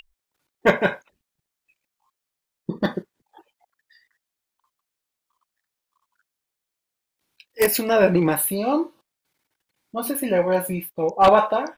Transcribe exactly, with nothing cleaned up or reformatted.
Es una de animación. No sé si la habrás visto. Avatar.